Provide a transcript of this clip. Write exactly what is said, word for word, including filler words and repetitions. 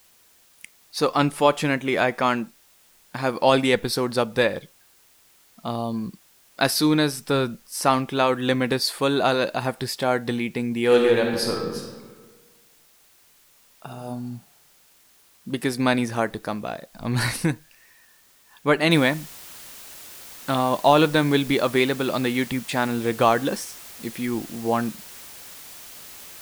So unfortunately, I can't have all the episodes up there. Um, as soon as the SoundCloud limit is full, I'll I have to start deleting the earlier episodes. Um, because money's hard to come by. Um, but anyway, uh, all of them will be available on the YouTube channel regardless. If you want